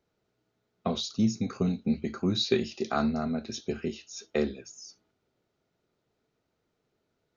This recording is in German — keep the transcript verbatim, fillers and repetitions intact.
Aus diesen Gründen begrüße ich die Annahme des Berichts Elles.